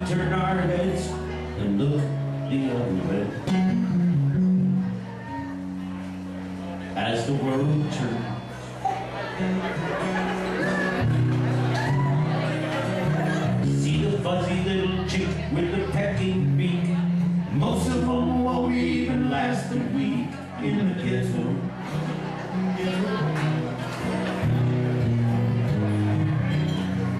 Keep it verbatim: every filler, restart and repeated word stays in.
Turn our heads and look the other way. As the world turns, see the fuzzy little chick with the pecking beak. Most of them won't even last a week in the ghetto.